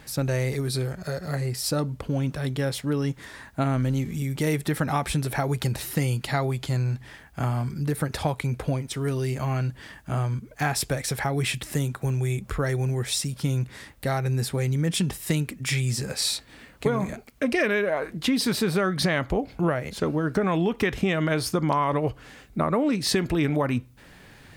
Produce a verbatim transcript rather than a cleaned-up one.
Sunday. It was a, a, a sub point, I guess, really. Um, and you, you gave different options of how we can think, how we can, um, different talking points really on um, aspects of how we should think when we pray, when we're seeking God in this way. And you mentioned think Jesus. Can well, we, uh, again, uh, Jesus is our example. Right. So we're going to look at him as the model, not only simply in what he